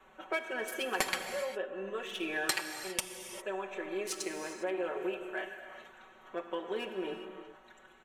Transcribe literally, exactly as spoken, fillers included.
Bread's going to seem like a little bit mushier than what you're used to with regular wheat bread. But believe me,